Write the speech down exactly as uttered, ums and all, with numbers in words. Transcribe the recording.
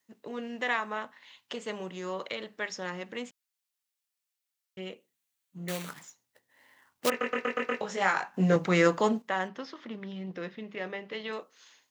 un drama que se murió el personaje principal, no más. Porque, o sea, no puedo con tanto sufrimiento. Definitivamente yo